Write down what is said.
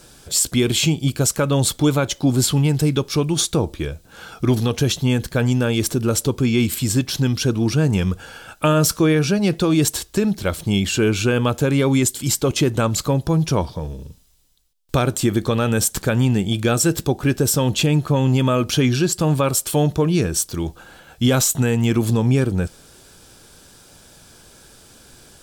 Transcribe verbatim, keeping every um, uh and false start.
z piersi i kaskadą spływać ku wysuniętej do przodu stopie. Równocześnie tkanina jest dla stopy jej fizycznym przedłużeniem, a skojarzenie to jest tym trafniejsze, że materiał jest w istocie damską pończochą. Partie wykonane z tkaniny i gazet pokryte są cienką, niemal przejrzystą warstwą poliestru, jasne, nierównomierne.